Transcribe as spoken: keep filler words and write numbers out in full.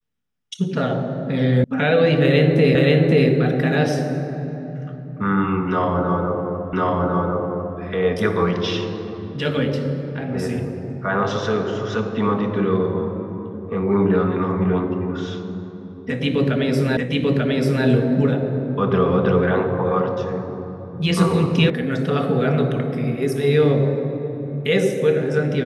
Chuta, eh, para algo diferente, diferente, marcarás. Mm, no, no, no. No, no, no. Eh, Djokovic. Djokovic. Ah, pues Eh, sí. Ganó su, se- su séptimo título en Wimbledon en dos mil veintidós. Este tipo también es una, este tipo también es una locura. Otro, otro gran jugador, che. Y eso fue un tiempo que no estaba jugando porque es medio, es, bueno, es anti